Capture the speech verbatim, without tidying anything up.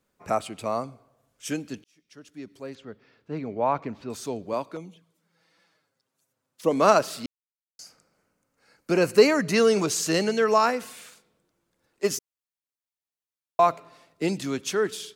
Pastor Tom, shouldn't the church be a place where they can walk and feel so welcomed? From us, yes. But if they are dealing with sin in their life, it's walk into a church